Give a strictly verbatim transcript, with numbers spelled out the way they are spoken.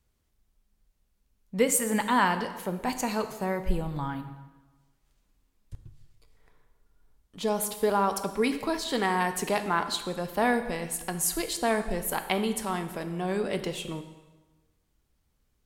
This is an ad from BetterHelp Therapy Online. Just fill out a brief questionnaire to get matched with a therapist and switch therapists at any time for no additional